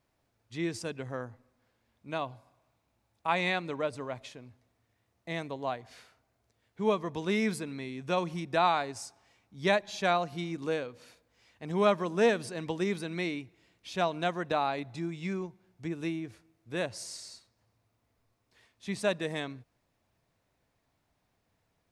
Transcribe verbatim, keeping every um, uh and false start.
Jesus said to her, "No, I am the resurrection and the life. Whoever believes in me, though he dies, yet shall he live. And whoever lives and believes in me shall never die. Do you believe this?" She said to him,